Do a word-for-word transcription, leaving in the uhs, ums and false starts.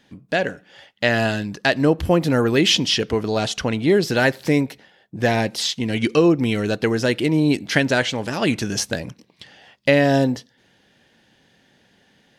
better. And at no point in our relationship over the last twenty years did I think that, you know, you owed me or that there was like any transactional value to this thing. And